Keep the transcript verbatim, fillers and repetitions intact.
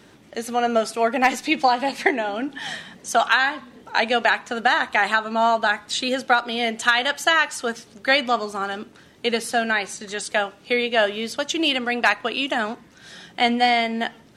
is one of the most organized people I've ever known. So I I go back to the back. I have them all back. She has brought me in tied up sacks with grade levels on them. It is so nice to just go, here you go, use what you need and bring back what you don't. And then